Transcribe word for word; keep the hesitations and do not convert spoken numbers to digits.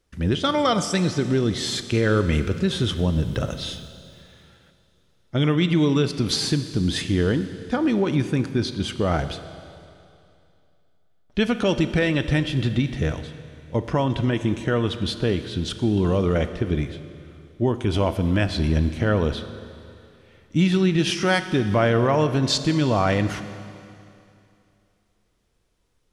I mean, there's not a lot of things that really scare me, but this is one that does. I'm going to read you a list of symptoms here, and tell me what you think this describes. Difficulty paying attention to details, or prone to making careless mistakes in school or other activities. Work is often messy and careless. Easily distracted by irrelevant stimuli and